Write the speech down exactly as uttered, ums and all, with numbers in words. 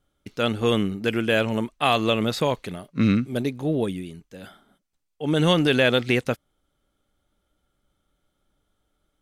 hitta en hund där du lär honom alla de här sakerna. Mm. Men det går ju inte. Om en hund är lärd att leta